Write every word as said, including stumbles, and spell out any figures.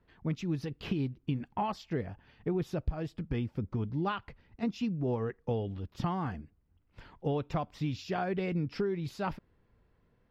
when she was a kid in Austria. It was supposed to be for good luck, and she wore it all the time. Autopsies showed Ed and Trudy suffered